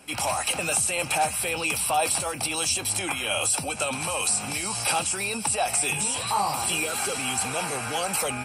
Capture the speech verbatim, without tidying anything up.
Park and the Sam Pack family of five-star dealership studios with the most new country in Texas. D F W's number one for